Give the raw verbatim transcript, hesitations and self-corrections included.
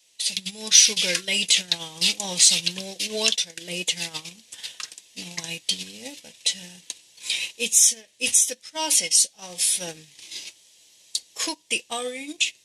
some more sugar later on, or some more water later on. No idea, but uh, it's uh, it's the process of um, cook the orange